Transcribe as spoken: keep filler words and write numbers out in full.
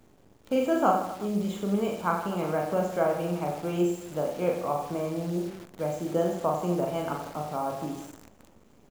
cases of indiscriminate parking and reckless driving have raised the ire of many residents forcing the hand of authorities